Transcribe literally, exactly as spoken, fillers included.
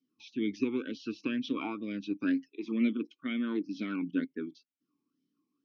to exhibit a substantial avalanche effect is one of its primary design objectives.